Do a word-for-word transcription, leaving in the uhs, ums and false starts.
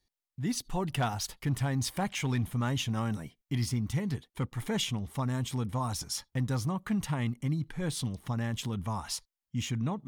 This podcast contains factual information only. It is intended for professional financial advisors and does not contain any personal financial advice. You should not